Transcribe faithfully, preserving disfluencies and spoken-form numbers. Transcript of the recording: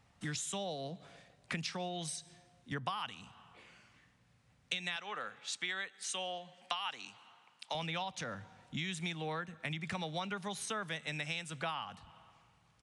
Your soul controls your body. In that order, spirit, soul, body. On the altar, use me, Lord, and you become a wonderful servant in the hands of God.